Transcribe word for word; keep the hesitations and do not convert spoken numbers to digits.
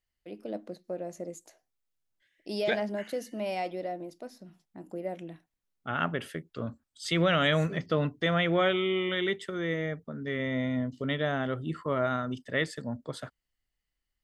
película, pues puedo hacer esto. Y ya en Cla- las noches me ayuda a mi esposo a cuidarla. Ah, perfecto. Sí, bueno, es un, Sí. esto es un tema igual el hecho de, de poner a los hijos a distraerse con cosas